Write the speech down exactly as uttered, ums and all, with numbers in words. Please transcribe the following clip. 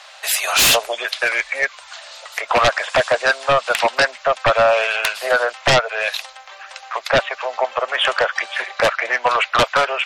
Precioso. No pudiste decir que con la que está cayendo de momento para el Día del Padre fue casi fue un compromiso que, adqu- que adquirimos los placeros